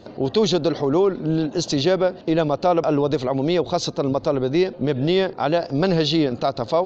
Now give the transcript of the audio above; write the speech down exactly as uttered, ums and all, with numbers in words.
وتوجد الحلول للاستجابة إلى مطالب الوظيفة العمومية، وخاصة المطالب هذه مبنية على منهجية نتاع تفاوض.